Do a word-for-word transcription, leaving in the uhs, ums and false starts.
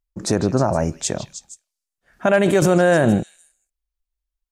육 절에도 나와 있죠. 하나님께서는